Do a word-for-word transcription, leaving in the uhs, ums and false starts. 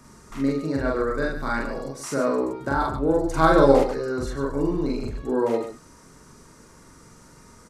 making another event final. So that world title is her only world